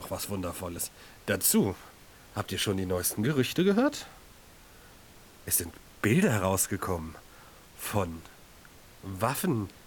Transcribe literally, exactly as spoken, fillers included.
Ach, was Wundervolles. Dazu, habt ihr schon die neuesten Gerüchte gehört? Es sind Bilder herausgekommen von Waffen,